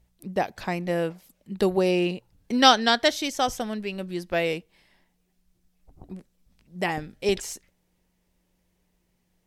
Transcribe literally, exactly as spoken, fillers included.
that kind of the way, not not that she saw someone being abused by them. It's